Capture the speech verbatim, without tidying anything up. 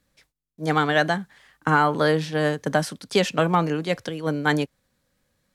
nemám rada, ale že teda sú to tiež normálni ľudia, ktorí len na ne